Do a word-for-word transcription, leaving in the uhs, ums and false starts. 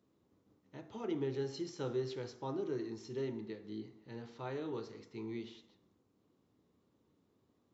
Airport Emergency Service responded to the incident immediately and the fire was extinguished.